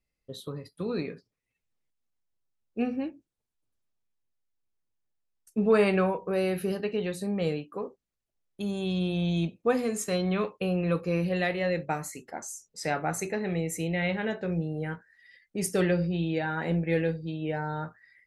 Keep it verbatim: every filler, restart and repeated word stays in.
de sus estudios. Ujú. Bueno, eh, fíjate que yo soy médico y pues enseño en lo que es el área de básicas. O sea, básicas de medicina es anatomía, histología, embriología.